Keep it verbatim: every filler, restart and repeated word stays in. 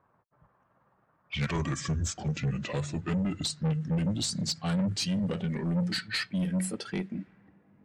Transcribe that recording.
Jeder der fünf Kontinentalverbände ist mit mindestens einem Team bei den Olympischen Spielen vertreten.